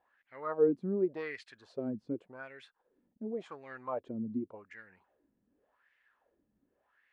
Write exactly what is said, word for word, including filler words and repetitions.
However, it's early days to decide such matters, and we shall learn much on the depot journey.